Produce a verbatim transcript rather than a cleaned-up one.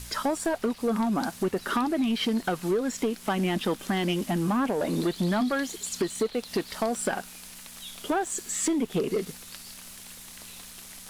Tulsa, Oklahoma, with a combination of real estate financial planning and modeling with numbers specific to Tulsa, plus syndicated.